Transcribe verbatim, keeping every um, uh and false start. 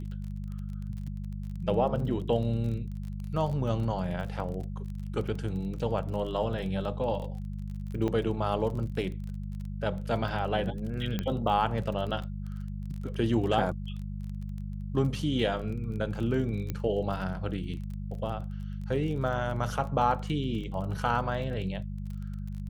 แต่ว่ามันอยู่ตรงนอกเมืองหน่อยอะแถวเกือบจะถึงจังหวัดนนท์แล้วอะไรเงี้ยแล้วก็ไปดูไปดูมารถมันติด แต่แต่มหาลัยอืนะติดมต้นบาสไงตอนนั้นอะเกือบจะอยู่คละรับรุ่นพี่อ่ะมันดันทะลึ่งโทรมาพอดีบอกว่าเฮ้ยมามาคัดบาสที่หอการค้าไหมอะไรเงี้ย